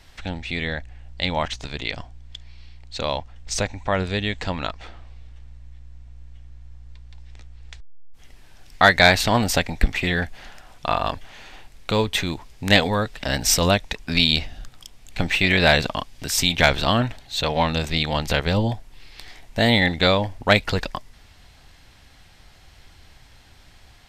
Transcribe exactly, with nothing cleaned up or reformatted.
computer and you watch the video. So second part of the video coming up. Alright guys, so on the second computer, um, go to network and select the computer that is on, the C drive is on, so one of the ones that are available. Then you're going to go right click on